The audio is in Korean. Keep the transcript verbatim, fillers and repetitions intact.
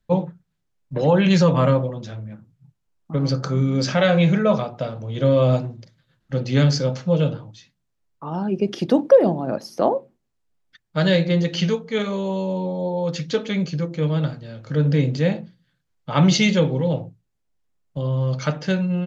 멀리서 바라보는 장면. 그러면서 그 아, 사랑이 흘러갔다. 뭐 이러한 그런 뉘앙스가 품어져 나오지. 아, 이게 기독교 영화였어? 아니야, 이게 이제 기독교, 직접적인 기독교만 아니야. 그런데 이제 암시적으로, 어, 같은